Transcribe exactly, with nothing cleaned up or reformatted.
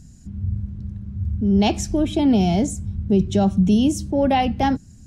Next question is, which of these food items